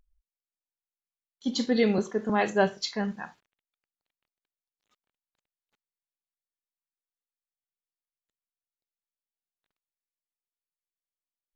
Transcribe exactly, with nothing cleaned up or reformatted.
Que tipo de música tu mais gosta de cantar?